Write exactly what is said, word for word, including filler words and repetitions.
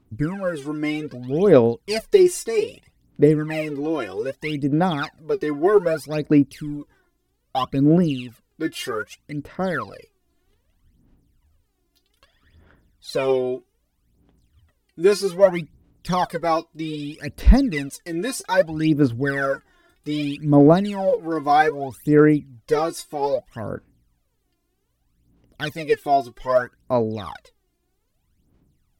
boomers remained loyal if they stayed. They remained loyal if they did not, but they were most likely to up and leave the church entirely. So, this is where we talk about the attendance, and this, I believe, is where the millennial revival theory does fall apart. I think it falls apart a lot.